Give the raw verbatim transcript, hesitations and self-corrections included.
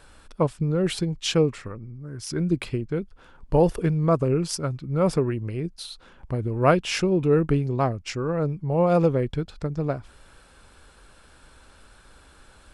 of nursing children is indicated both in mothers and nursery maids by the right shoulder being larger and more elevated than the left.